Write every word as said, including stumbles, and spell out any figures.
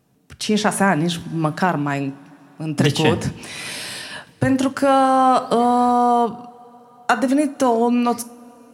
cinci șase ani, nici măcar mai în trecut. De ce? Pentru că uh, a devenit o